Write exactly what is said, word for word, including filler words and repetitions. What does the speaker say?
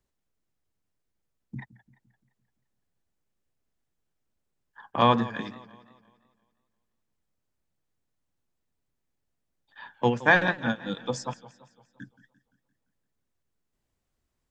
اه، دي حقيقة. هو فعلا ده الصح.